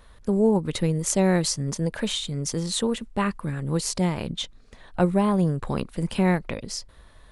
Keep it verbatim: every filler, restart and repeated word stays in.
The war between the Saracens and the Christians is a sort of background or stage, a rallying point for the characters.